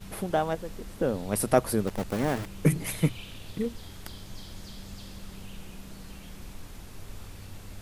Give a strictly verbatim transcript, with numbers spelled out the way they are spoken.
aprofundar mais a questão. Mas você tá conseguindo acompanhar?